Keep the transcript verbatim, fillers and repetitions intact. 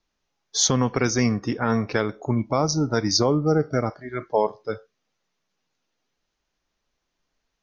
Sono presenti anche alcuni puzzle da risolvere per aprire porte.